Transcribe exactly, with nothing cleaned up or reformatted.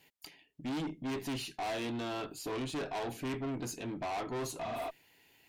Wie wird sich eine solche Aufhebung des Embargos auswirken?